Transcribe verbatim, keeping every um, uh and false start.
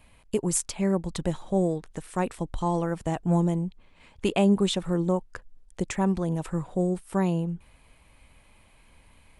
It was terrible to behold the frightful pallor of that woman, the anguish of her look, the trembling of her whole frame.